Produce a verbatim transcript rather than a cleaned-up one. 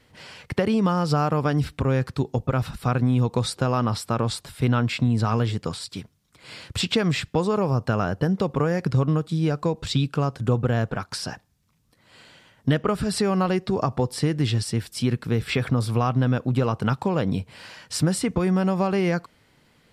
který má zároveň v projektu oprav farního kostela na starost finanční záležitosti. Přičemž pozorovatelé tento projekt hodnotí jako příklad dobré praxe. Neprofesionalitu a pocit, že si v církvi všechno zvládneme udělat na koleni, jsme si pojmenovali jako